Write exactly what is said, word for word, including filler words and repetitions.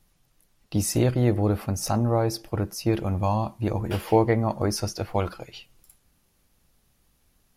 Die Serie wurde von Sunrise produziert und war, wie auch ihr Vorgänger, äußerst erfolgreich.